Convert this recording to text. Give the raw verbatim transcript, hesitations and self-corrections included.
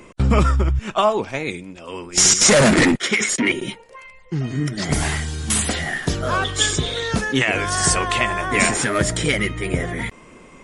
Oh, hey, Noli. Shut up and kiss me. Oh, shit. Yeah, this is so canon. This yeah. is the most canon thing ever.